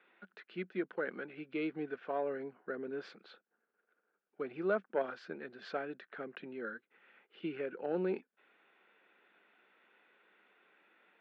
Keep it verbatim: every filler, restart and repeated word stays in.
To keep the appointment, he gave me the following reminiscence. When he left Boston and decided to come to New York, he had only